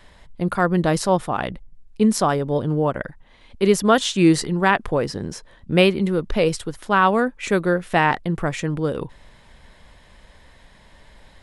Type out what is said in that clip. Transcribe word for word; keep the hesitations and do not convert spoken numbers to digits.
and carbon disulfide, insoluble in water. It is much used in rat poisons, made into a paste with flour, sugar, fat, and Prussian blue.